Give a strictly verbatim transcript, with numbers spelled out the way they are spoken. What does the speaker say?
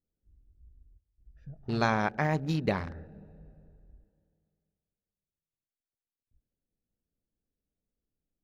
là A Di Đà.